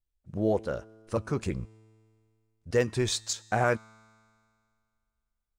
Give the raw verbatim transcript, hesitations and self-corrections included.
water for cooking. Dentists add